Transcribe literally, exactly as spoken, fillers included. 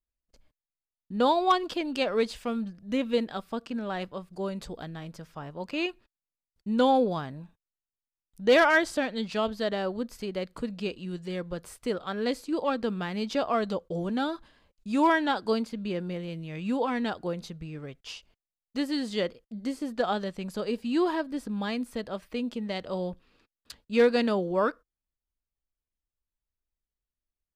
No one can get rich from living a fucking life of going to a nine to five, okay? No one. There are certain jobs that I would say that could get you there, but still, unless you are the manager or the owner, you are not going to be a millionaire. You are not going to be rich. This is just, this is the other thing. So if you have this mindset of thinking that, oh, you're gonna work